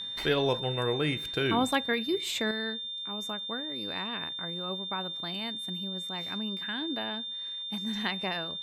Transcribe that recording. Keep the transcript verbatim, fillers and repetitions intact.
fell up on her leaf, too. I was like, are you sure? I was like, where are you at? Are you over by the plants? And he was like, I mean, kind of. And then I go,